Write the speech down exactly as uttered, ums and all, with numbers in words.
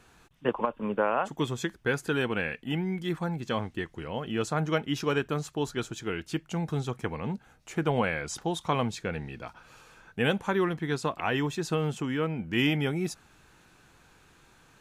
네, 고맙습니다. 축구 소식 베스트 십일의 임기환 기자와 함께했고요. 이어서 한 주간 이슈가 됐던 스포츠계 소식을 집중 분석해보는 최동호의 스포츠 칼럼 시간입니다. 내년 파리올림픽에서 아이오씨 선수위원 네 명이